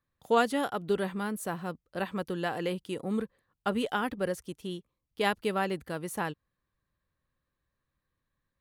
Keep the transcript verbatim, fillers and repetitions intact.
خواجہ عبد الرحمن صاحب رحمۃ اللہ علیہ کی عمر ابھی آٹھ برس کی تھی کہ آپ کے والد کا وصال